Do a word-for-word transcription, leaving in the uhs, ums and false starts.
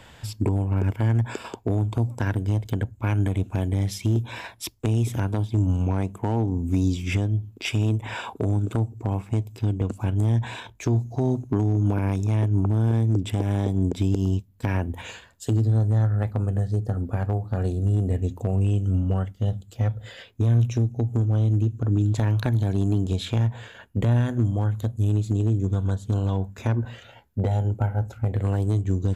dolaran untuk target ke depan daripada si space atau si micro vision chain. Untuk profit ke depannya cukup lumayan menjanjikan. Segitu saja rekomendasi terbaru kali ini dari Coin Market Cap yang cukup lumayan diperbincangkan kali ini guys ya. Dan marketnya ini sendiri juga masih low cap, dan para trader lainnya juga